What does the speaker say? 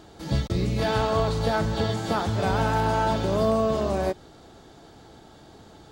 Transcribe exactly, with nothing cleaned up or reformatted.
Y a hóstia consagrado